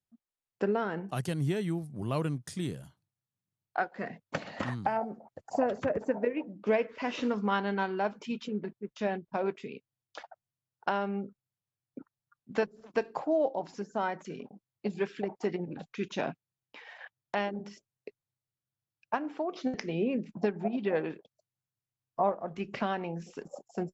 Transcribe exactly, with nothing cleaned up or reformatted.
The line? I can hear you loud and clear. Okay. Mm. Um, so, so it's a very great passion of mine, and I love teaching literature and poetry. Um, the the core of society is reflected in literature, and unfortunately, the readers are, are declining since